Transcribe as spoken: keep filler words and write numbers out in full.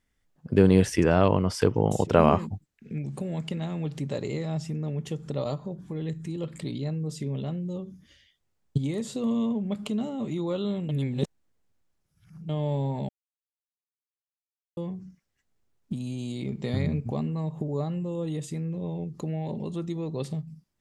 de universidad o no sé, po, o Sí, trabajo. mm, como más que nada multitarea, haciendo muchos trabajos por el estilo, escribiendo, simulando. Y eso, más que nada, igual en inglés no. Y de vez en cuando jugando y haciendo como otro tipo de cosas.